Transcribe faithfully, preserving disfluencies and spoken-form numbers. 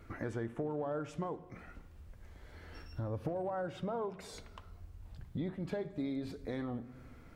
is a four-wire smoke. Now the four-wire smokes, you can take these and